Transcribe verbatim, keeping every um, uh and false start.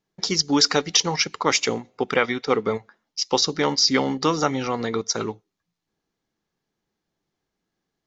Jęki z błyskawiczną szybkością poprawił torbę, sposobiąc ją do zamierzonego celu.